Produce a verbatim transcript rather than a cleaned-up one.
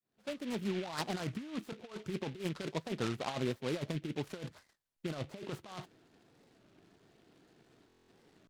thinking as you want, and I do support people being critical thinkers, obviously. I think people should, you know, take responsibility